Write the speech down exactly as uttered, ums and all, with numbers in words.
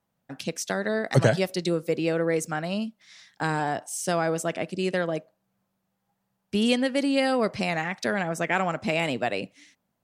on Kickstarter, and okay. like you have to do a video to raise money. Uh, so I was like, I could either like be in the video or pay an actor, and I was like, I don't want to pay anybody.